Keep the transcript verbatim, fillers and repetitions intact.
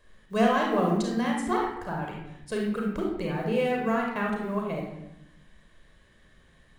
Well, I won't, and that's that, Cloudy. So you can put the idea right out of your head.